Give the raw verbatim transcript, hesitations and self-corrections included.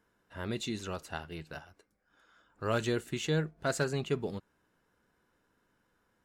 همه چیز را تغییر دهد. راجر فیشر پس از اینکه به